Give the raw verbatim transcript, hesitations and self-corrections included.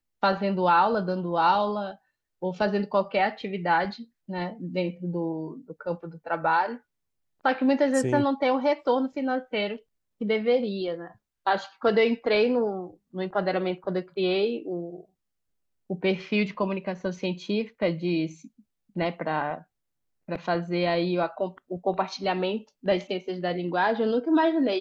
fazendo aula, dando aula, ou fazendo qualquer atividade, né, dentro do, do campo do trabalho. Só que muitas vezes Sim. você não tem o retorno financeiro que deveria, né? Acho que quando eu entrei no, no empoderamento, quando eu criei o, o perfil de comunicação científica de, né, para fazer aí o, o compartilhamento das ciências da linguagem, eu nunca imaginei